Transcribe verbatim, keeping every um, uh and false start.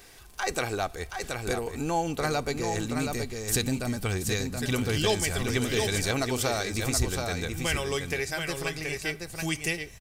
Hay traslape, hay traslape, pero no un traslape que no es el límite setenta metros de, de, de kilómetros de diferencia. Es una cosa difícil de entender. Bueno, lo interesante, Franklin, es que fuiste